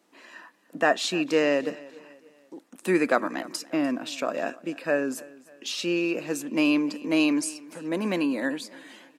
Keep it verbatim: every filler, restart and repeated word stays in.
that she did through the government in Australia, because she has named names for many, many years